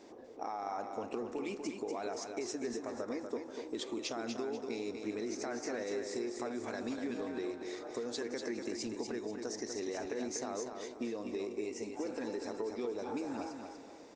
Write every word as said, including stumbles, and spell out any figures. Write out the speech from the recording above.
al control político, a las S del departamento, escuchando en primera instancia la S Fabio Jaramillo, en donde fueron cerca de treinta y cinco preguntas que se le han realizado y donde eh, se encuentra en el desarrollo de las mismas.